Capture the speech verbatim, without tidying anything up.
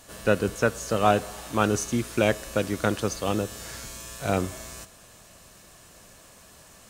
that it sets the right minus D flag, that you can just run it. Um,